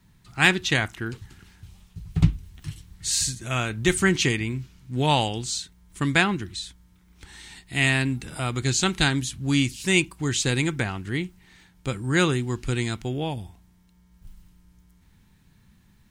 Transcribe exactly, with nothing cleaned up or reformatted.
I have a chapter uh, differentiating walls from boundaries. And uh, because sometimes we think we're setting a boundary, but really we're putting up a wall.